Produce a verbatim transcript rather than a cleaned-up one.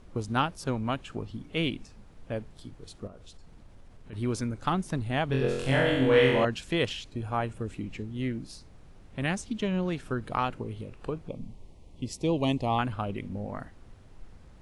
It was not so much what he ate that the keepers grudged, but he was in the constant habit of carrying away large fish to hide for future use, and as he generally forgot where he had put them, he still went on hiding more.